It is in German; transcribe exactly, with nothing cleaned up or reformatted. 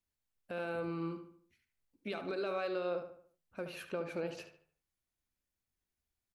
Ähm, ja, mittlerweile habe ich, glaube ich, schon echt